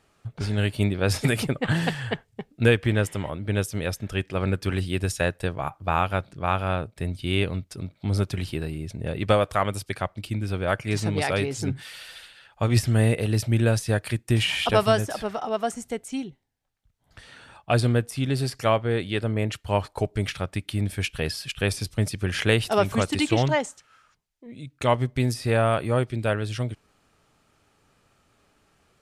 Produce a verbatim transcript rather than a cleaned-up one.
Das innere Kind, ich weiß nicht genau. Ne, ich bin erst, am, bin erst im ersten Drittel, aber natürlich jede Seite war, wahrer, wahrer denn je und, und muss natürlich jeder lesen. Ja. Ich habe aber Drama des begabten Kindes habe ich auch gelesen. Das habe ich auch gelesen. Aber ist mir Alice Miller sehr kritisch. Aber was, aber, aber was ist dein Ziel? Also mein Ziel ist es, glaube ich, jeder Mensch braucht Coping-Strategien für Stress. Stress ist prinzipiell schlecht. Aber fühlst du dich gestresst? Ich glaube, ich bin sehr, ja, ich bin teilweise schon gestresst.